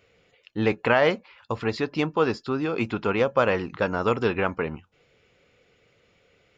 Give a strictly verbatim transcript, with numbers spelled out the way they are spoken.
Lecrae ofreció tiempo de estudio y tutoría para el ganador del Gran Premio.